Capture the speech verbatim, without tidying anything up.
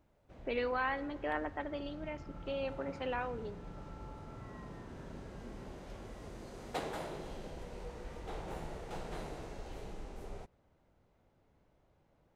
Pero igual me queda la tarde libre, así que por ese lado bien.